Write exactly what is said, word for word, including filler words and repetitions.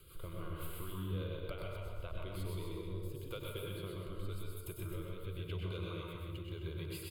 comme un free euh, par taper sur les. Puis toi, tu fais un peu ça, c'était plus là, il fait des jokes de nains, des jokes de